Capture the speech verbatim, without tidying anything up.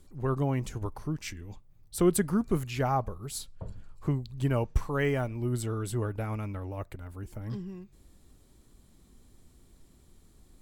we're going to recruit you. So it's a group of jobbers who, you know, prey on losers who are down on their luck and everything. Mm-hmm.